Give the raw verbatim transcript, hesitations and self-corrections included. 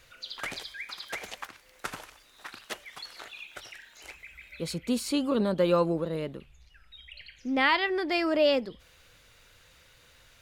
Jesi ti sigurna da je ovo u redu? Naravno da je u redu.